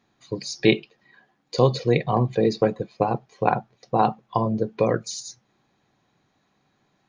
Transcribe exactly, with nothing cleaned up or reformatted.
full speed, totally unfazed by the flap, flap, flap on the birds.